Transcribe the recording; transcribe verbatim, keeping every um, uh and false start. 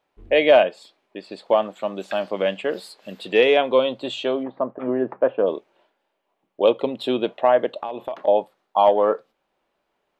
Hey guys, this is Juan from Design for Ventures, and today I'm going to show you something really special. Welcome to the private alpha of our